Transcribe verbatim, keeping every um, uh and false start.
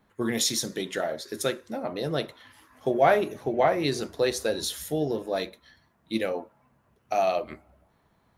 we're going to see some big drives. It's like, no, man, like Hawaii, Hawaii is a place that is full of like, you know, um,